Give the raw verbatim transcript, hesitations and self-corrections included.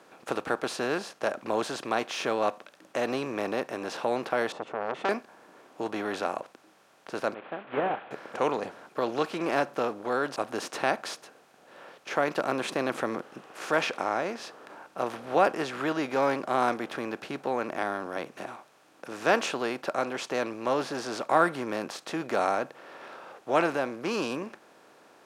for the purposes that Moses might show up any minute and this whole entire situation will be resolved. Does that make sense? Yeah, totally. We're looking at the words of this text, trying to understand it from fresh eyes of what is really going on between the people and Aaron right now. Eventually, to understand Moses' arguments to God, one of them being